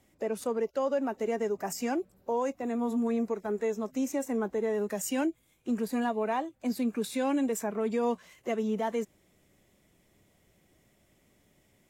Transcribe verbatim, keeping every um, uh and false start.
pero sobre todo en materia de educación. Hoy tenemos muy importantes noticias en materia de educación, inclusión laboral, en su inclusión, en desarrollo de habilidades.